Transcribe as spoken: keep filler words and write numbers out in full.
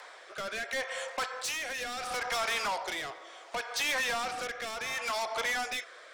कर रहे हैं कि पच्ची हजार सरकारी नौकरियां पच्ची हजार सरकारी नौकरियां दी